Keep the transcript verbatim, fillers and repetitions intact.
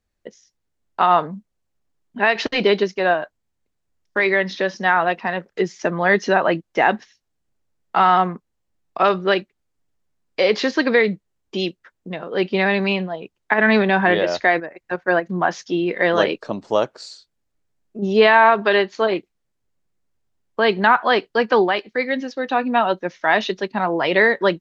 It's, um, I actually did just get a fragrance just now that kind of is similar to that like depth um of like it's just like a very deep note. Like you know what I mean? Like I don't even know how to Yeah. describe it except for like musky or Like like complex. yeah, but it's like like not like like the light fragrances we're talking about, like the fresh, it's like kind of lighter, like